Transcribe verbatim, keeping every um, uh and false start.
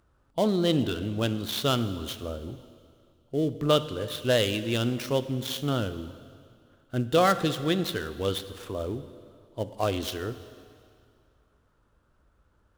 On Linden, when the sun was low, all bloodless lay the untrodden snow, and dark as winter was the flow of Iser.